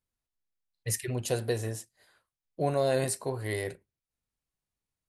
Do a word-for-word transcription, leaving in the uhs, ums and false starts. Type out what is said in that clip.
Es que muchas veces uno debe escoger